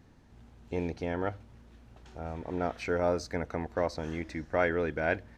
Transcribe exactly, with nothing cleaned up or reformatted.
in the camera. Um, I'm not sure how this is going to come across on YouTube. Probably really bad.